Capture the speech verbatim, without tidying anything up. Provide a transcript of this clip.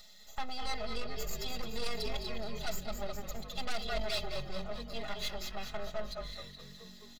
Familien- und Lebensstil gewählt hätten und festgewurzelt sind, Kinder hier in Schweden und den Abschluss machen und